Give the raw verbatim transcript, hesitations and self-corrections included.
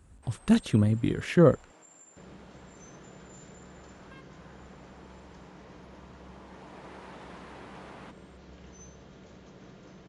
Of that you may be assured.